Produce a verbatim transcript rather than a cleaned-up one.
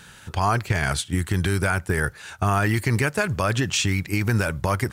podcast. You can do that there. Uh, you can get that budget sheet, even that bucket